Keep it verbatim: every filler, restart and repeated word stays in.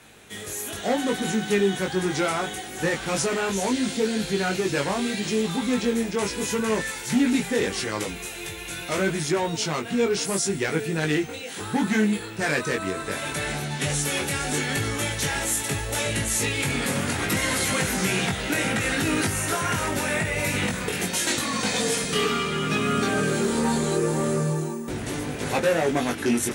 on dokuz ülkenin katılacağı ve kazanan on ülkenin finalde devam edeceği bu gecenin coşkusunu birlikte yaşayalım. Eurovision şarkı yarışması yarı finali bugün T R T bir'de. Haber alma hakkınızı